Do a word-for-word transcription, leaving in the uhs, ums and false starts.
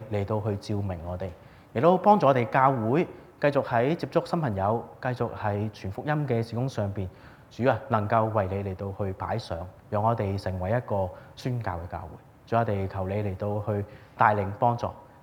嚟到去照明我哋，亦都幫助我哋教會繼續喺接觸新朋友，繼續喺傳福音嘅事工上邊，主啊能夠為你嚟到去擺上，讓我哋成為一個宣教嘅教會。主，我哋求你嚟到去帶領幫助。